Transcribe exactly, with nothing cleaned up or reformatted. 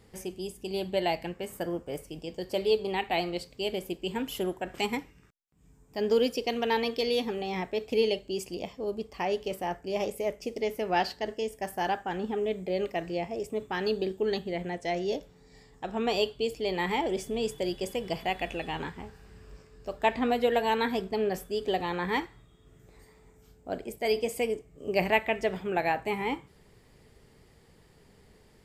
Recipes के लिए bell icon पे ज़रूर प्रेस कीजिए। तो चलिए बिना टाइम वेस्ट किए रेसिपी हम शुरू करते हैं। तंदूरी चिकन बनाने के लिए हमने यहाँ पे थ्री लेग पीस लिया है, वो भी थाई के साथ लिया है। इसे अच्छी तरह से वॉश करके इसका सारा पानी हमने ड्रेन कर लिया है। इसमें पानी बिल्कुल नहीं रहना चाहिए। अब हमें एक पीस लेना है और इसमें इस तरीके से गहरा कट लगाना है। तो कट हमें जो लगाना है एकदम नज़दीक लगाना है और इस तरीके से गहरा कट जब हम लगाते हैं